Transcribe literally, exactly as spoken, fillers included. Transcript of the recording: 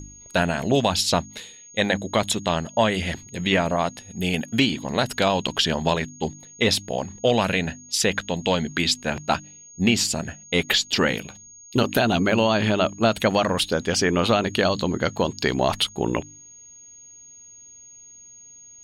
tänään luvassa. Ennen kuin katsotaan aihe ja vieraat, niin viikon lätkäautoksi on valittu Espoon Olarin sekton toimipisteeltä Nissan X-Trail. No tänään meillä on aiheena lätkävarusteet ja siinä olisi ainakin auto, mikä konttiin mahtuisi kunnolla.